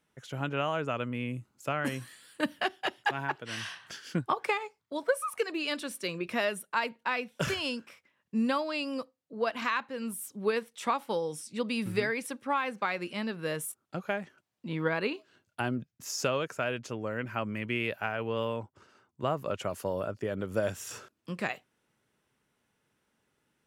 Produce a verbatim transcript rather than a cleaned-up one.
extra hundred dollars out of me. Sorry. It's not happening. Okay. Well, this is going to be interesting because I, I think knowing what happens with truffles, you'll be mm-hmm. very surprised by the end of this. Okay. You ready? I'm so excited to learn how maybe I will love a truffle at the end of this. Okay.